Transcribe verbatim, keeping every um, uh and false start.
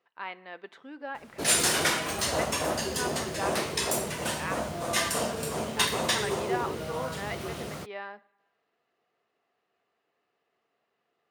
Ein äh, Betrüger im Café und dann, ja, ja, das kann doch jeder und so, ne? Ich möchte mit dir